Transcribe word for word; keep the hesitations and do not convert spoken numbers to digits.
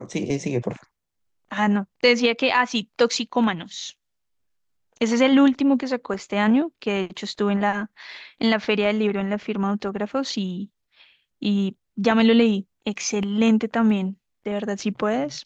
Sí, sí, sigue, por favor. Ah, no. Te decía que así, toxicómanos. Ese es el último que sacó este año, que de hecho estuve en la, en la Feria del Libro, en la firma de autógrafos y, y ya me lo leí. Excelente también. De verdad, si puedes,